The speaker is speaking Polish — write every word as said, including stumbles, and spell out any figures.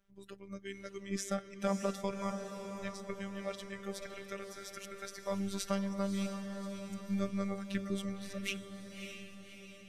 z dowolnego innego miejsca i tam platforma, jak zapewniał mnie Marcin Jankowski, dyrektor artystyczny festiwalu, zostanie z nami na, na, na takie plus minus zawsze.